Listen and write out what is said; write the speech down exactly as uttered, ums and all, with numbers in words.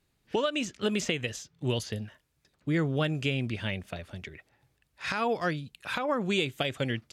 Well, let me let me say this, Wilson. We are one game behind five hundred. How are you, how are we a five hundred